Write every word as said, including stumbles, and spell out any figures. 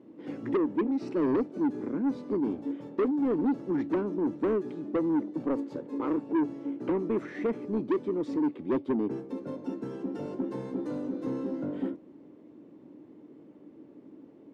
Kdo vymyslel letní prázdniny, ten měl mít už dávno velký pomník uprostřed parku, kam by všechny děti nosily květiny.